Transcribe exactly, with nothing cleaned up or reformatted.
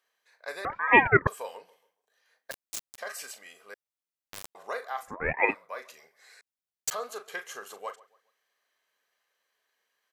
And then he picks up the phone and texts me right after I'm biking tons of pictures of what